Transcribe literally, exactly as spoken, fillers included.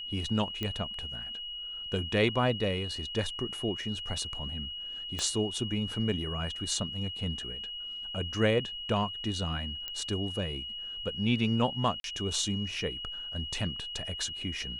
He is not yet up to that, though day by day as his desperate fortunes press upon him, his thoughts are being familiarized with something akin to it, a dread, dark design, still vague, but needing not much to assume shape and tempt to execution.